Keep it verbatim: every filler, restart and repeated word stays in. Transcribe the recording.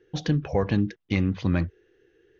most important in flamenco.